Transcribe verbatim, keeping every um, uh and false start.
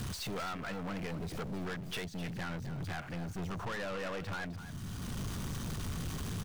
to, um, I didn't want to get into this, but we were chasing it down as it was happening. This was reported out of the L A Times.